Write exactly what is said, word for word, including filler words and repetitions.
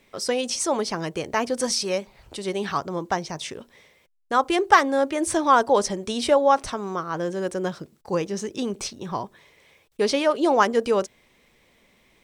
所以其实我们想的点大概就这些，就决定好那么办下去了。然后边办呢边策划的过程，的确我他妈的这个真的很贵，就是硬体齁，有些用用完就丢。